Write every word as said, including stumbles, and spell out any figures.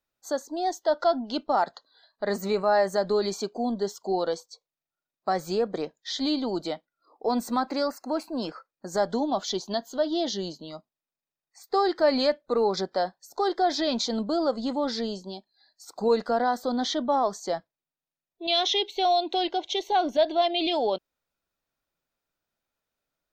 со с места, как гепард, развивая за доли секунды скорость. По зебре шли люди. Он смотрел сквозь них, задумавшись над своей жизнью. Столько лет прожито, сколько женщин было в его жизни, сколько раз он ошибался. Не ошибся он только в часах за два миллиона.